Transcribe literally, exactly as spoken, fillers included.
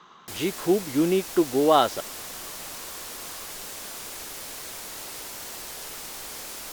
जी खूब unique two Goa आसा.